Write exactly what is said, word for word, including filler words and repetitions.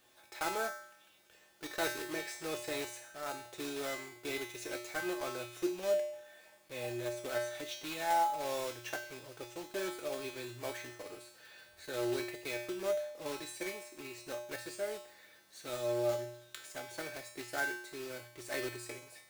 timer, because it makes no sense um, to um, be able to set a timer on the food mode, and as well as H D R or the tracking autofocus or even motion photos. So when taking a food mode, all these settings is not necessary. So um, Samsung has decided to uh, disable the settings.